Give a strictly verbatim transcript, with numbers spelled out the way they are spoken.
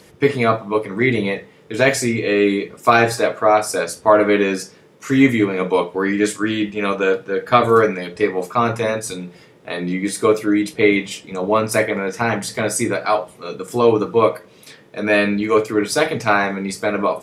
picking up a book and reading it, there's actually a five-step process. Part of it is previewing a book, where you just read, you know, the, the cover and the table of contents, and, and you just go through each page, you know, one second at a time, just kind of see the, out, uh, the flow of the book. And then you go through it a second time, and you spend about